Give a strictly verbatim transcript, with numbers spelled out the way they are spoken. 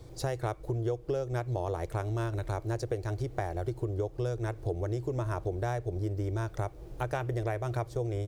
ใช่ครับคุณยกเลิกนัดหมอหลายครั้งมากนะครับน่าจะเป็นครั้งที่แปดแล้วที่คุณยกเลิกนัดผมวันนี้คุณมาหาผมได้ผมยินดีมากครับอาการเป็นอย่างไรบ้างครับช่วงนี้